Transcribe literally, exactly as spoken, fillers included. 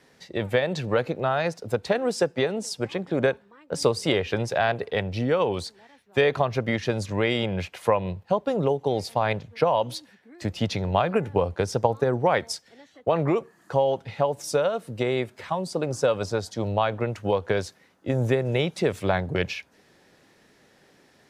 The event recognized the ten recipients, which included associations and N G Os. Their contributions ranged from helping locals find jobs to teaching migrant workers about their rights. One group, called HealthServe, gave counseling services to migrant workers in their native language.